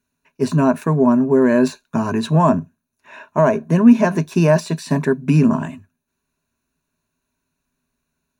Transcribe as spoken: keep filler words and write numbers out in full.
is not for one, whereas God is one. All right, then we have the chiastic center B line.